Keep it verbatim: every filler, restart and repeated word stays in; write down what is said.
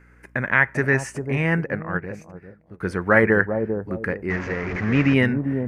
an activist, an activist and an artist. An artist. Luca's a writer. Luca is a comedian.